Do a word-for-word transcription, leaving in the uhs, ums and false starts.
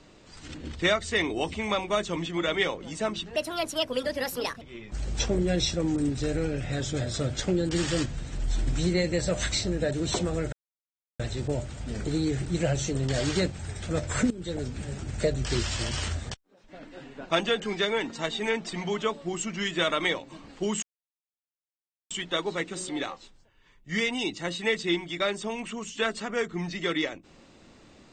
대학생 워킹맘과 점심을 하며 이십, 삼십 대 청년층의 고민도 들었습니다. 청년 실업 문제를 해소해서 청년들이 좀 미래에 대해서 확신을 가지고 희망을 가지고 이 일을 할 수 있느냐, 이게 정말 큰 문제를 대두고 있죠. 반 전 총장은 자신은 진보적 보수주의자라며 보수 수 있다고 밝혔습니다. 유엔이 자신의 재임 기간 성소수자 차별 금지 결의안,